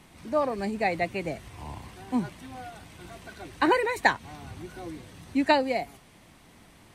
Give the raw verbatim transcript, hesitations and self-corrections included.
道路の被害だけで。うん、上がりました。床上。